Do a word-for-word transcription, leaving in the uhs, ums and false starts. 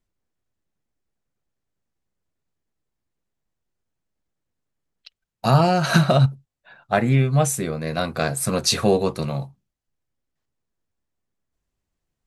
ああ、ありますよね。なんか、その地方ごとの。